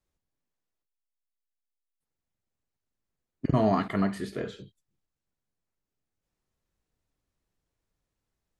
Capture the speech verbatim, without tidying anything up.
No, acá no existe eso.